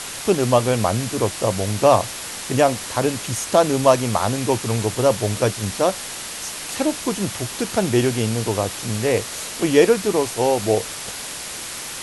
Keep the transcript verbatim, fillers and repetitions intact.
싶은 음악을 만들었다. 뭔가 그냥 다른 비슷한 음악이 많은 거 그런 것보다 뭔가 진짜 새롭고 좀 독특한 매력이 있는 것 같은데 뭐 예를 들어서 뭐